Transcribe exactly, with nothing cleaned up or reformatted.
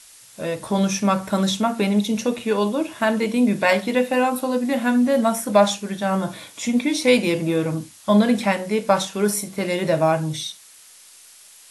Eee, konuşmak, tanışmak benim için çok iyi olur. Hem dediğin gibi belki referans olabilir hem de nasıl başvuracağımı. Çünkü şey diye biliyorum, onların kendi başvuru siteleri de varmış.